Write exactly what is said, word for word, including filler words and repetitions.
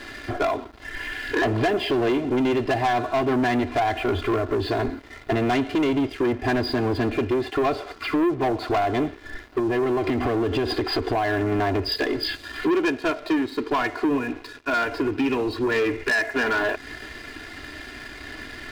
belt. Eventually, we needed to have other manufacturers to represent. And in nineteen eighty-three, Penison was introduced to us through Volkswagen, who they were looking for a logistics supplier in the United States. It would have been tough to supply coolant uh, to the Beetles way back then. I